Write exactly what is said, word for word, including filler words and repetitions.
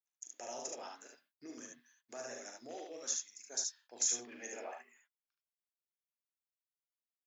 Per altra banda, Numen va rebre molt bones crítiques pel seu primer treball.